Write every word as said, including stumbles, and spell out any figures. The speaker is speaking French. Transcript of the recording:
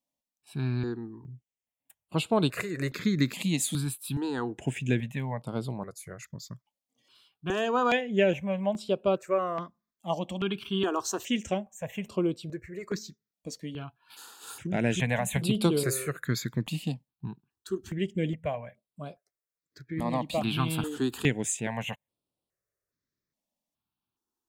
C'est franchement l'écrit l'écrit l'écrit est sous-estimé hein, au profit de la vidéo. Hein, t'as raison moi là-dessus, hein, je pense. Hein. Ben ouais, ouais. Il y a, je me demande s'il n'y a pas, tu vois, un, un retour de l'écrit. Alors ça filtre, hein, ça filtre le type de public aussi, parce qu'il y a tout, bah, la tout génération public, TikTok, euh, c'est sûr que c'est compliqué. Mm. Tout le public ne lit pas, ouais. ouais. Tout le public non, non. Puis pas, les gens mais... ne savent plus écrire aussi. Hein, moi, je